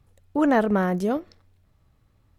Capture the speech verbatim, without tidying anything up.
Un armadio.